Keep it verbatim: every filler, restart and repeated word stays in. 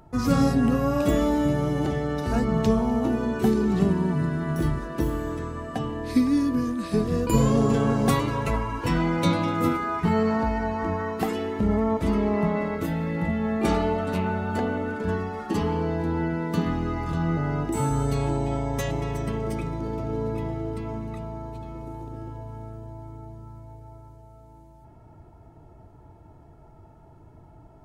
I know I don't belong here in heaven.